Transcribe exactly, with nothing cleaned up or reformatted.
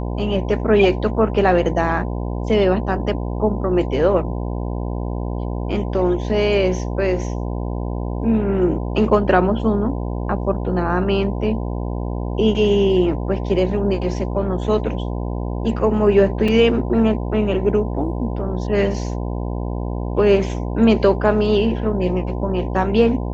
en este proyecto porque la verdad se ve bastante comprometedor. Entonces, pues mm, encontramos uno, afortunadamente, y pues quiere reunirse con nosotros. Y como yo estoy de- en el, en el grupo, entonces pues me toca a mí reunirme con él también.